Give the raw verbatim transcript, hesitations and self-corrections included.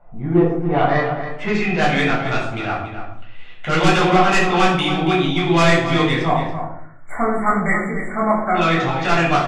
유에스티알의 최신 자료에 나타났습니다. 결과적으로 한 해 동안 미국은 이유와의 무역에서 천삼백십삼억 달러의 적자를